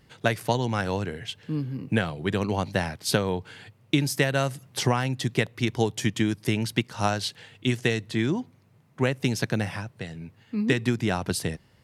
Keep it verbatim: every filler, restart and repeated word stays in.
like follow my orders. Mm-hmm. No, we don't want that. So instead of trying to get people to do things because if they do, great things are going to happen. Mm-hmm. They do the opposite.